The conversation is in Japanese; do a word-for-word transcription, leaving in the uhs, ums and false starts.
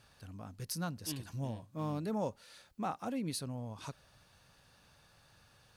ってのはまあ別なんですけども、うんうんうん、でもまあある意味その発